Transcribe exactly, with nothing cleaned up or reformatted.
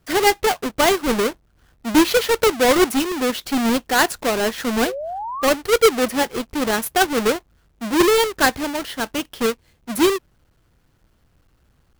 তার একটা উপায় হলো বিশেষত বড় জিন গোষ্ঠী নিয়ে কাজ করার সময় পদ্ধতি বোঝার একটি রাস্তা হলো বুলিয়ান কাঠামোর সাপেক্ষে জিন